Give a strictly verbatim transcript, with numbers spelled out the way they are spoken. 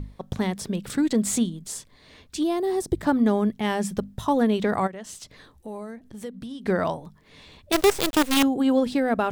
plants make fruit and seeds, Deanna has become known as the pollinator artist or the bee girl. In this interview, we will hear about